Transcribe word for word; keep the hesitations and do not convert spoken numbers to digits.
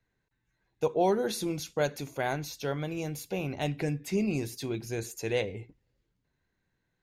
The order soon spread to France, Germany and Spain and continues to exist today.